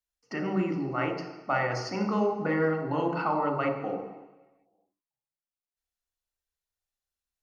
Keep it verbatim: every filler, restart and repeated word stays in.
dimly light by a single bare low-power light bulb.